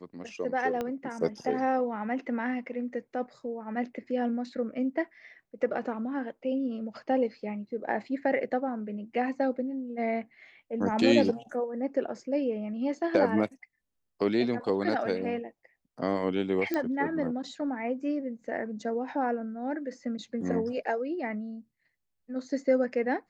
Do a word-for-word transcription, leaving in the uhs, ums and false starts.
بتمشّيها بس بقى لو مشاوي انت فتّة. عملتها وعملت معاها كريمة الطبخ وعملت فيها المشروم انت، بتبقى طعمها تاني مختلف، يعني بتبقى في فرق طبعا بين الجاهزة وبين ال- المعمولة أكيد. بالمكونات الأصلية، يعني هي سهلة طب على ما فكرة. قولي لي يعني ممكن مكوناتها أقولها إيه؟ لك. آه قولي لي احنا وصفة بنعمل ال مشروم عادي، بنس- بنشوحه على النار بس مش إمم، بنسويه قوي، يعني نص سوا كده.